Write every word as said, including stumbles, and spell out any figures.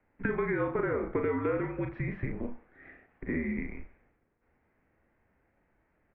tema que da para, para hablar muchísimo. Y